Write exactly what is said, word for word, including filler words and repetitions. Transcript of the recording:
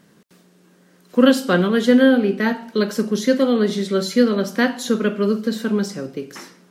Correspon a la Generalitat l'execució de la legislació de l'Estat sobre productes farmacèutics.